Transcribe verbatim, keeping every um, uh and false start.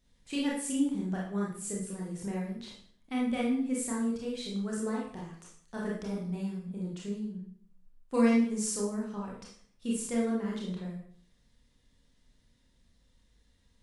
She had seen him but once since Letty's marriage, and then his salutation was like that of a dead man in a dream, for in his sore heart he still imagined her,